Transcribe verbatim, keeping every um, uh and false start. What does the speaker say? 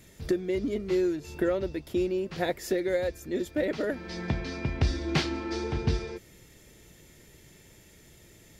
Dominion News. Girl in a bikini, packs cigarettes, newspaper.